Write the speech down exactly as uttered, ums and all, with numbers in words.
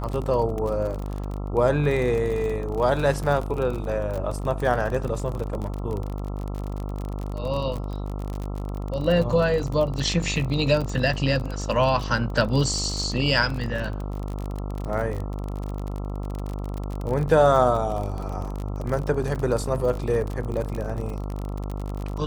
حاططها و... وقال لي وقال لي اسماء كل الاصناف، يعني عادية الاصناف اللي كان محطوط. اه والله اه كويس برضه. الشيف شربيني جامد في الاكل يا ابني صراحه. انت بص ايه يا عم ده. ايوه. وانت اما انت بتحب الاصناف اكل ايه؟ بتحب الاكل يعني؟